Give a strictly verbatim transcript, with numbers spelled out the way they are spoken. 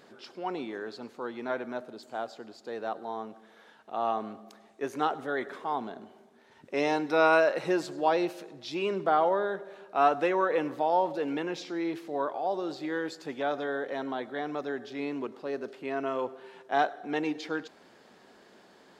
twenty years, and for a United Methodist pastor to stay that long um, is not very common. And uh, his wife, Jean Bauer, uh, they were involved in ministry for all those years together, and my grandmother, Jean, would play the piano at many churches.